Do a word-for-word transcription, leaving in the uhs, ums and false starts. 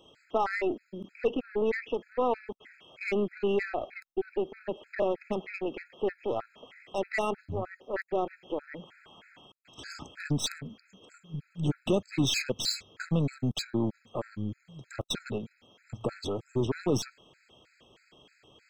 by taking leadership roles in the uh, Islamist uh, campaign against Israel. And that was of that story. And so you get these ships coming into um, the captivity of Gaza, as well as